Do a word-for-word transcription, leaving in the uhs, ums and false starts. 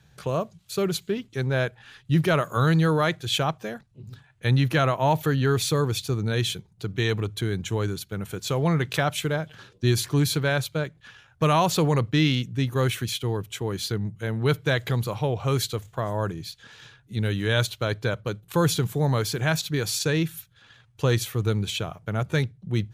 club, so to speak, in that you've got to earn your right to shop there, mm-hmm. and you've got to offer your service to the nation to be able to, to enjoy this benefit. So I wanted to capture that, the exclusive aspect, but I also want to be the grocery store of choice. And, and with that comes a whole host of priorities. You know, you asked about that, but first and foremost, it has to be a safe place for them to shop. And I think we